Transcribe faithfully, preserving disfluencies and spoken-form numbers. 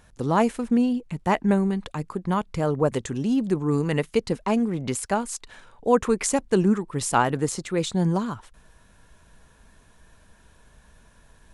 The life of me, at that moment, I could not tell whether to leave the room in a fit of angry disgust or to accept the ludicrous side of the situation and laugh.